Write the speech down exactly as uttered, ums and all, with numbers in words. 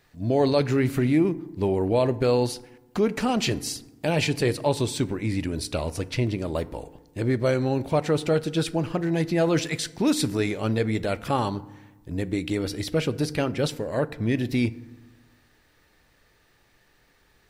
More luxury for you, lower water bills, good conscience. And I should say it's also super easy to install. It's like changing a light bulb. Nebula by Moen Quattro starts at just one hundred nineteen dollars exclusively on Nebula dot com. And Nebula gave us a special discount just for our community.